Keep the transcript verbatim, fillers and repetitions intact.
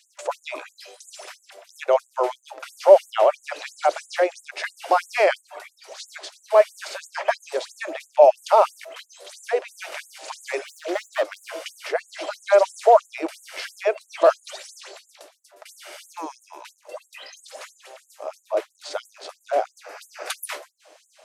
fourteen. You don't remember what the control now, and if they haven't changed the trick to my hand, it's like this is the heaviest ending of all time. Maybe you can find a name and check the metal forty with your skin first. Hmm. I like the sounds of that.